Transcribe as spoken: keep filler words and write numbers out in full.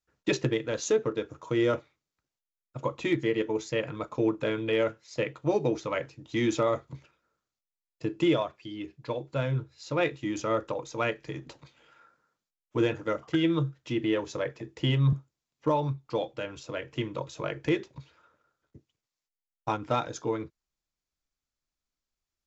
Just to make this super duper clear, I've got two variables set in my code down there. Set global selected user to D R P dropdown select user dot selected. We then have our team, G B L selected team from dropdown select team dot selected, and that is going